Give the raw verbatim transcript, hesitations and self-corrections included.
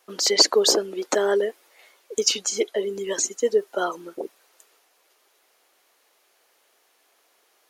Francesco Sanvitale étudie à l'université de Parme.